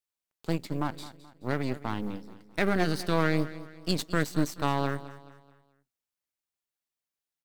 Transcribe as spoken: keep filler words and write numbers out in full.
Play too much, wherever you find music. Everyone has a story, each person a scholar.